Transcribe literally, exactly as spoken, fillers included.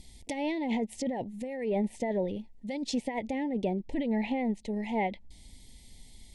Diana had stood up very unsteadily. Then she sat down again, putting her hands to her head.